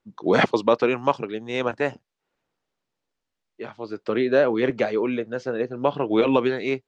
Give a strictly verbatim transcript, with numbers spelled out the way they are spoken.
ويحفظ بقى طريق المخرج لان هي متاهه، يحفظ الطريق ده ويرجع يقول للناس انا لقيت المخرج ويلا بينا ايه